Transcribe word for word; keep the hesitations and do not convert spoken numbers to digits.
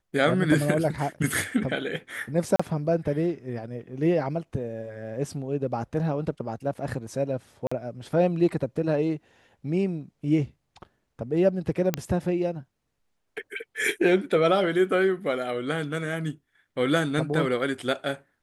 يا عم. طب طب انا اقول لك حق. نتخانق طب على ايه؟ نفسي افهم بقى انت ليه، يعني ليه عملت آه، اسمه ايه ده، بعت لها وانت بتبعت لها في اخر رساله في ورقه، مش فاهم ليه كتبت لها ايه، ميم يه. طب ايه يا ابني، انت كده لبستها فيا انا. يا ابني طب انا اعمل ايه طيب؟ ولا اقول لها ان انا يعني، اقول لها ان طب انت، وانت ولو قالت لا